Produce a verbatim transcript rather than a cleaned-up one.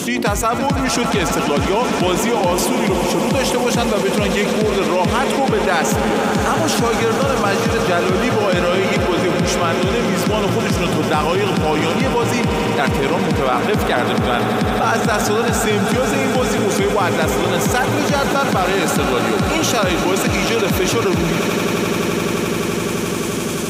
تصور میشد که استقلالی‌ها بازی آسونی رو پیش رو داشته باشن و بتونن یک برد راحت رو به دست بیارن، اما شاگردان مجید جلالی با ارائه یک بازی هوشمندانه میزبان خودشون رو تا دقایق پایانی بازی در تهران متوقف کرده بودند و از دست دادن سه امتیاز این بازی مساوی با از دست دادن صدر جدول برای استقلالی‌ها. این شرایط باعث ایجاد فشار روحی